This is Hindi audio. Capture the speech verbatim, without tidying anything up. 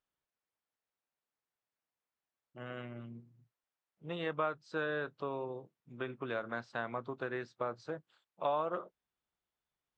हम्म। नहीं, ये बात से तो बिल्कुल यार मैं सहमत हूँ तेरे इस बात से। और